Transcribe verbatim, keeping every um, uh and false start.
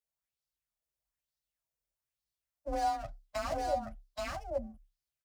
Well, I am, I am